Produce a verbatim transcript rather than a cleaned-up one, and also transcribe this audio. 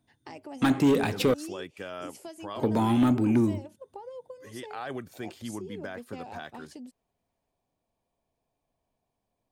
Mate Acho Obama Bulu. He, I would think he would be back for the Packers.